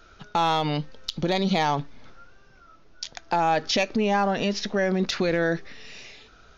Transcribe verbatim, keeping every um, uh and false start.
Um, but anyhow, uh, check me out on Instagram and Twitter.